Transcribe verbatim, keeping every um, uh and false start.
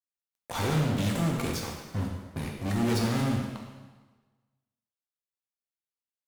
과연 미국에서, 음. 네, 미국에서는